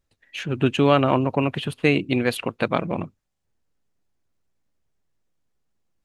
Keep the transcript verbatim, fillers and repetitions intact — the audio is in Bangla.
শুধু জুয়া না, অন্য কোনো কিছুতেই ইনভেস্ট করতে পারবো না।